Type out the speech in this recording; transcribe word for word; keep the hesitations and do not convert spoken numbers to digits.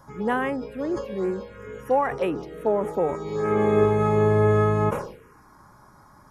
nine three three, four eight four four.